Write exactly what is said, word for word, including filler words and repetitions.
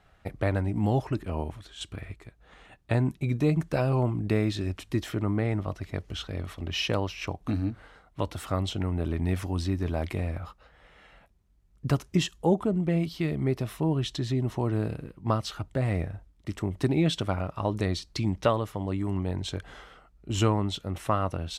bijna niet mogelijk erover te spreken. En ik denk daarom deze, dit fenomeen wat ik heb beschreven van de shell shock, mm-hmm. wat de Fransen noemden le névrosé de la guerre. Dat is ook een beetje metaforisch te zien voor de maatschappijen. Die toen, ten eerste waren al deze tientallen van miljoen mensen zoons en vaders